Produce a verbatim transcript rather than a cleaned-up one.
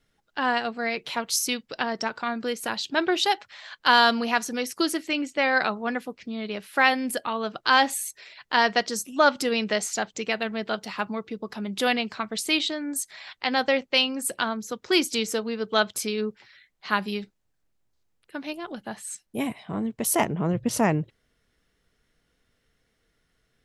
Uh, over at couch soup dot com, uh, I believe, slash membership. Um, we have some exclusive things there, a wonderful community of friends, all of us uh, that just love doing this stuff together. And we'd love to have more people come and join in conversations and other things. Um, so please do so. We would love to have you come hang out with us. Yeah, one hundred percent, one hundred percent.